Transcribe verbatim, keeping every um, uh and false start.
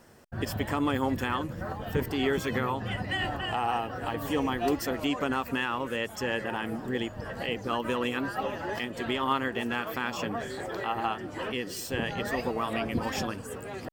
It's become my hometown fifty years ago. Uh, I feel my roots are deep enough now that uh, that I'm really a Bellevillean, and to be honored in that fashion uh, is uh, it's overwhelming emotionally.